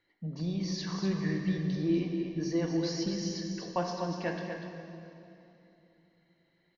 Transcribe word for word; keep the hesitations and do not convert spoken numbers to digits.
dix rue du Viguier, zéro six, trois cent quatre.